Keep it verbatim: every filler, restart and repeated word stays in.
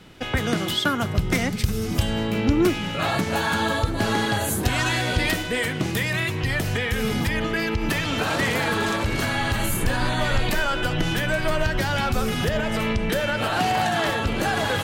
A little son of a bitch.